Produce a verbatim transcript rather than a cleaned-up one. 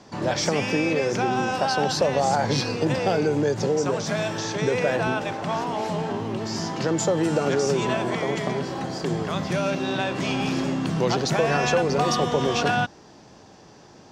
La chanter euh, d'une façon sauvage dans le métro de, de Paris. J'aime ça vivre dangereusement, mettons, je pense. Bon, je risque pas grand-chose, hein, ils sont pas méchants.